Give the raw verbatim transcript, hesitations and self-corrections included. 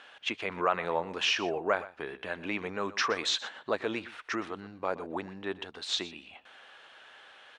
She came running along the shore, rapid and leaving no trace, like a leaf driven by the wind into the sea.